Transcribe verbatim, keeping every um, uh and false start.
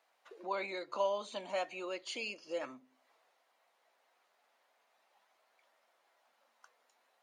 were your goals and have you achieved them?